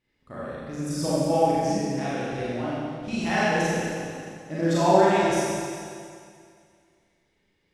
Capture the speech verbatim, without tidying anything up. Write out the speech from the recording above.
Cardiac, because it's his own fault because he didn't have it at day one. He had this, and there's already this